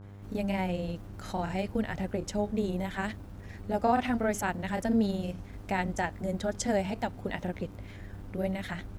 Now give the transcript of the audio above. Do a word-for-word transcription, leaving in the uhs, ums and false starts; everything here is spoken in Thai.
ยังไงขอให้คุณอัธกฤษโชคดีนะคะแล้วก็ทางบริษัทนะคะจะมีการจัดเงินชดเชยให้กับคุณอัธกฤษด้วยนะคะ